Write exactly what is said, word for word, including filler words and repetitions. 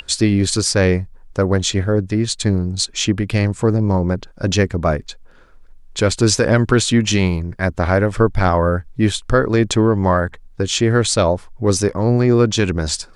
Steve used to say that when she heard these tunes, she became for the moment a Jacobite. Just as the Empress Eugenie, at the height of her power, used pertly to remark that she herself was the only legitimist